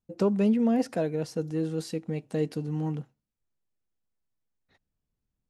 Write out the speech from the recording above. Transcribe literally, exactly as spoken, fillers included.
Tô bem demais, cara. Graças a Deus, você, como é que tá aí todo mundo?